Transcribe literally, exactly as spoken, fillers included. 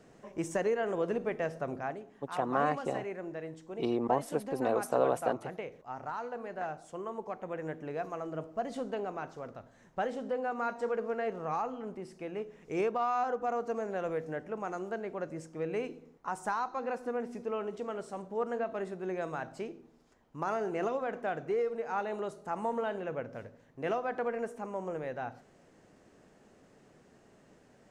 ఈ శరీరాలను వదిలిపెట్టేస్తాం, కానీ శరీరం ధరించుకుని అంటే ఆ రాళ్ల మీద సున్నము కొట్టబడినట్లుగా మనందరం పరిశుద్ధంగా మార్చబడతాం. పరిశుద్ధంగా మార్చబడిపోయిన రాళ్ళను తీసుకెళ్లి ఏబారు పర్వతం మీద నిలబెట్టినట్లు మనందరినీ కూడా తీసుకువెళ్ళి ఆ శాపగ్రస్తమైన స్థితిలో నుంచి మనం సంపూర్ణంగా పరిశుద్ధులుగా మార్చి మనల్ని నిలవబెడతాడు. దేవుని ఆలయంలో స్తంభంలా నిలబెడతాడు. నిలవబెట్టబడిన స్తంభముల మీద